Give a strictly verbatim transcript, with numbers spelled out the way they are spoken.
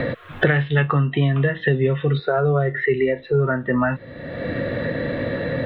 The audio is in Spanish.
Tras la contienda se vio forzado a exiliarse durante más